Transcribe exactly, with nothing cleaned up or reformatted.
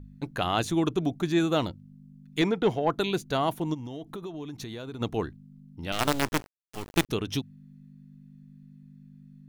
കാശ് കൊടുത്ത് ബുക്ക് ചെയ്തതാണ്, എന്നിട്ട് ഹോട്ടലിലെ സ്റ്റാഫ് ഒന്ന് നോക്കുക പോലും ചെയ്യാതിരുന്നപ്പോൾ ഞാനങ്ങോട്ട് പൊട്ടിത്തെറിച്ചു.